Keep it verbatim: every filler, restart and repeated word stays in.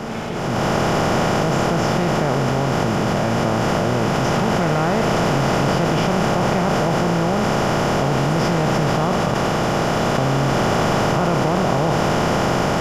Das, das fehlt bei Union, finde ich einfach. Also, das tut mir leid. Ich hätte schon Bock gehabt auf Union, aber die müssen jetzt den Start. Ähm, Paderborn auch.